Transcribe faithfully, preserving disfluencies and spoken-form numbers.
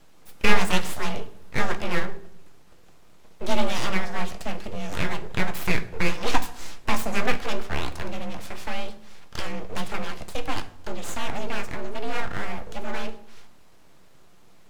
I was actually, I would, you know, getting it and I was worth it to companies, I would, I would stop buying it. I said, I'm not paying for it, I'm getting it for free, and they told me I could keep it and just share it with you guys on the video or giveaway.